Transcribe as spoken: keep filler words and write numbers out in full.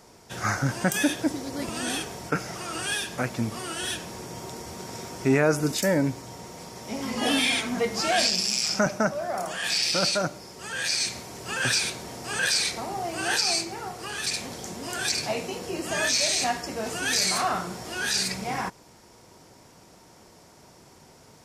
I can. He has the chin. The chin. Plural. Oh, I know, I know. I think you sound good enough to go see your mom. Yeah.